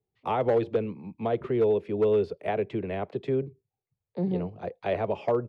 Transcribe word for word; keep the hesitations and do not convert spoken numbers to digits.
I've always been, my credo, if you will, is attitude and aptitude. Mm-hmm. You know, I, I have a hard